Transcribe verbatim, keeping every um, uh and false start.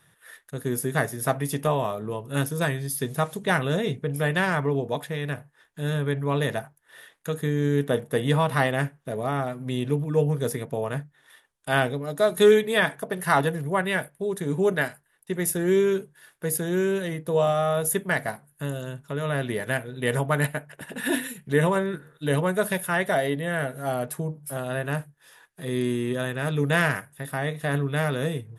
ก็คือซื้อขายสินทรัพย์ดิจิทัลอ่ะรวมเออซื้อขายสินทรัพย์ทุกอย่างเลยเป็นรายหน้าระบบบล็อกเชนอ่ะเออเป็นวอลเล็ตอ่ะก็คือแต่แต่ยี่ห้อไทยนะแต่ว่ามีร่วมร่วมหุ้นกับสิงคโปร์นะอ่าก็ก็คือเนี่ยก็เป็นข่าวจนถึงทุกวันเนี่ยผู้ถือหุ้นน่ะที่ไปซื้อไปซื้อไอ้ตัวซิปแม็กอ่ะเออเขาเรียกว่าอะไรเหรียญน่ะเหรียญของมันเนี่ยเหรียญของมันเหรียญของมันก็คล้ายๆกับไอ้เนี่ยอ่าทุนอ่าอะไรนะไอ้อะไรนะลูน่าคล้ายๆคล้ายลูน่าเลย